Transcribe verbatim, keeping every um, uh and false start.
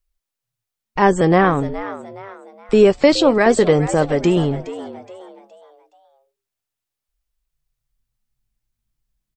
As a noun, the official residence of a dean.